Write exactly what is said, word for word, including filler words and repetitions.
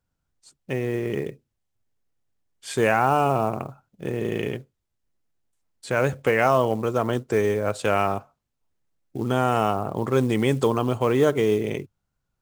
eh, se ha, eh, se ha despegado completamente hacia una, un rendimiento, una mejoría